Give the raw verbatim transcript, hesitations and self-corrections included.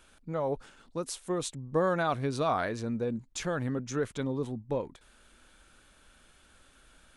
No, let's first burn out his eyes and then turn him adrift in a little boat.